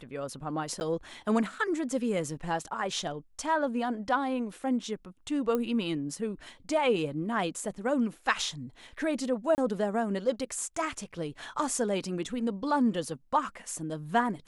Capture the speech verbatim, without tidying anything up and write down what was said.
gift of yours upon my soul, and when hundreds of years have passed, I shall tell of the undying friendship of two bohemians who, day and night, set their own fashion, created a world of their own, and lived ecstatically, oscillating between the blunders of Bacchus and the vanity